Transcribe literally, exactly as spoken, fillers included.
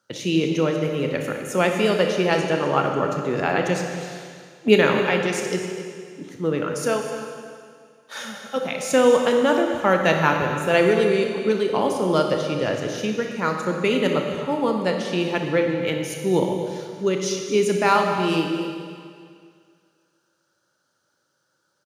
She enjoys making a difference. So I feel that she has done a lot of work to do that. I just, you know, I just, it's moving on. So, okay. So another part that happens that I really, really also love that she does is she recounts verbatim a poem that she had written in school, which is about the